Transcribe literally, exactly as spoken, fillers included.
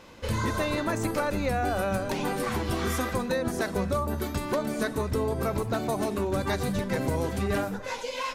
E tem mais se clarear. O sanfoneiro se acordou, se acordou pra botar forró no ar, que a gente quer forrofiar.